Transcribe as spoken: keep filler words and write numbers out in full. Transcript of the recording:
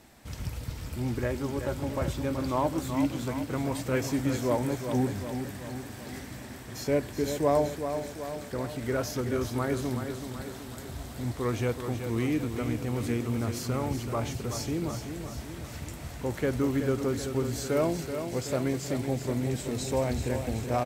Em breve eu vou estar compartilhando novos vídeos aqui para mostrar esse visual noturno. Certo, pessoal? Então aqui, graças a Deus, mais um, um projeto concluído. Também temos a iluminação de baixo para cima. Qualquer dúvida eu estou à disposição. Orçamento sem compromisso, é só entrar em contato.